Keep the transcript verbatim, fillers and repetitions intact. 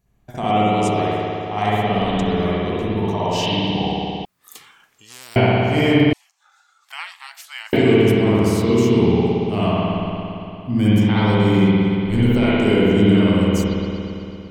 I thought it was like iPhone or what people call sheeple. Yeah, and that actually I feel like is more of a social um, mentality in the fact that, you know, it's